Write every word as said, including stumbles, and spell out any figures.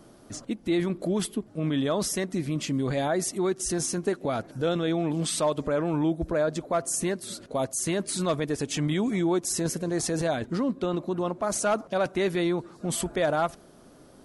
E teve um custo um milhão cento e vinte mil reais e oitocentos e sessenta e quatro, dando aí um, um saldo para ela, um lucro para ela de quatrocentos, quatrocentos e noventa e sete mil e oitocentos e setenta e seis reais. Juntando com o do ano passado, ela teve aí um, um superávit